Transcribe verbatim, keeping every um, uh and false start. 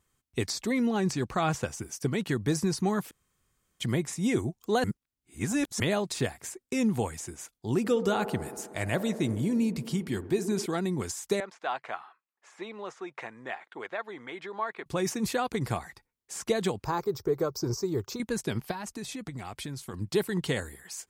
It streamlines your processes to make your business more efficient, which makes you less easy. Mail checks, invoices, legal documents, and everything you need to keep your business running with Stamps dot com. Seamlessly connect with every major marketplace and shopping cart. Schedule package pickups and see your cheapest and fastest shipping options from different carriers.